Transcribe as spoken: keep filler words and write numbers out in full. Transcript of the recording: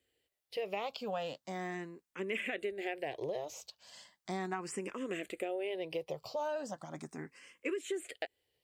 to evacuate, and I knew I didn't have that list. And I was thinking, oh, I'm going to have to go in and get their clothes. I've got to get their, it was just